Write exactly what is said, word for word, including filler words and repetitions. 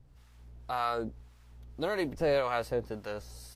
Uh, the Nerdy Potato has hinted this